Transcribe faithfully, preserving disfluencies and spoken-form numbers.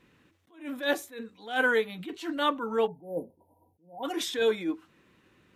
Invest in lettering and get your number real big. I'm going to show you